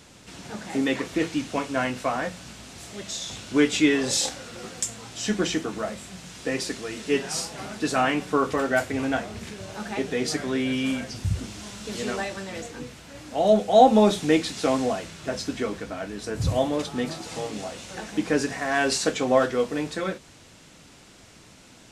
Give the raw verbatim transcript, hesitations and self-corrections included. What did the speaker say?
Okay. We make a fifty point nine five, which which is super super bright. Basically, it's designed for photographing in the night. Okay. It basically gives you, know, you light when there is none. All, almost makes its own light. That's the joke about it, is that it almost makes its own light. Okay. Because it has such a large opening to it.